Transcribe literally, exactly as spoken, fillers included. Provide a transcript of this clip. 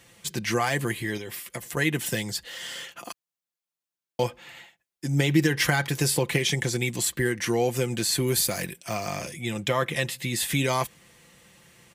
the driver here. They're f- afraid of things. Uh, maybe they're trapped at this location because an evil spirit drove them to suicide. Uh, you know, dark entities feed off